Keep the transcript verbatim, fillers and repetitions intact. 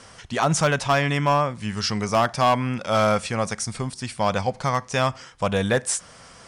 Die Anzahl der Teilnehmer, wie wir schon gesagt haben, äh, vierhundertsechsundfünfzig war der Hauptcharakter, war der letzte